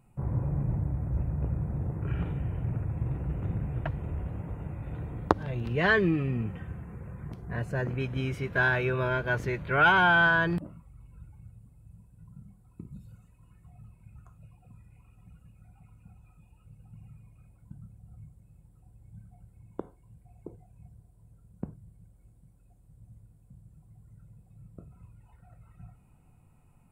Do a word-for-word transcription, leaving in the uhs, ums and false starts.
Ayan, nasa B G C tayo mga kasitran.